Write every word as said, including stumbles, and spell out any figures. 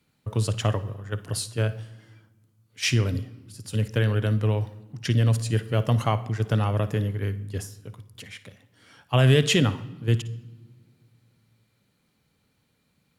jako začarou, že prostě šílený. Prostě co některým lidem bylo učiněno v církvi, já tam chápu, že ten návrat je někdy děs, jako těžký. Ale většina, většina